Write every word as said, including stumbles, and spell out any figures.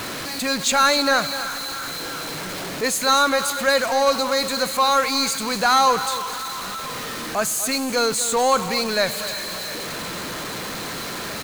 till China. Islam had spread all the way to the Far East without a single sword being left.